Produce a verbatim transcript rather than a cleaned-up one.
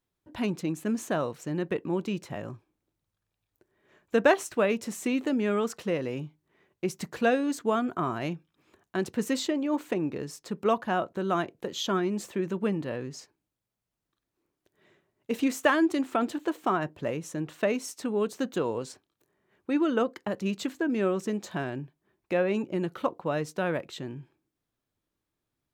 paintings themselves in a bit more detail. The best way to see the murals clearly is to close one eye and position your fingers to block out the light that shines through the windows. If you stand in front of the fireplace and face towards the doors, we will look at each of the murals in turn, going in a clockwise direction.